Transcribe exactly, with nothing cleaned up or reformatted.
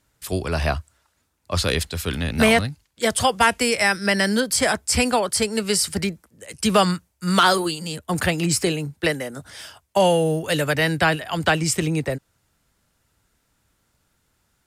fru eller herre, og så efterfølgende navn, jeg, ikke? Jeg tror bare, det er, man er nødt til at tænke over tingene, hvis, fordi de var meget uenige omkring ligestilling, blandt andet. Og, eller hvordan der, om der er ligestilling i Danmark.